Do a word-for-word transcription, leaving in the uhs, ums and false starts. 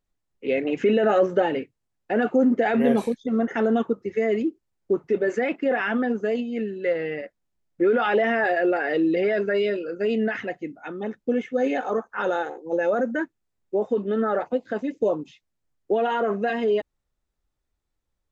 يعني في اللي انا قصدي عليه. انا كنت قبل ما ماشي. اخش المنحه اللي انا كنت فيها دي، كنت بذاكر عامل زي ال- بيقولوا عليها ال- اللي هي زي زي النحله كده، عمال كل شويه اروح على على ورده واخد منها رحيق خفيف وامشي، ولا اعرف بقى هي